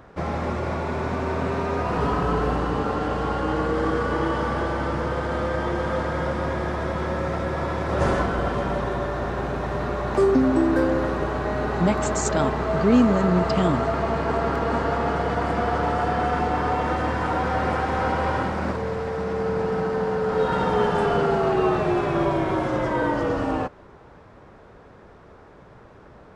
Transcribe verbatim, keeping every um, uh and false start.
Next stop, Greenland New Town.